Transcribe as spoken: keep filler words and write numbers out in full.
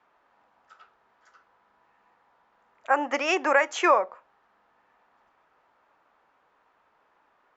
андрей дурачок